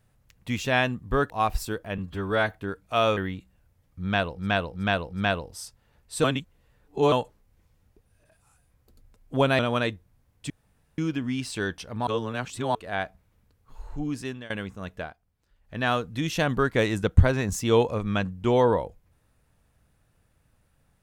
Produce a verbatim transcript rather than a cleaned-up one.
Dushan Burke, officer and director of metal, metal, metal, metals. So, well, when I when I do the research, I'm going to actually look at who's in there and everything like that. And now Dushan Burke is the president and C E O of Maduro.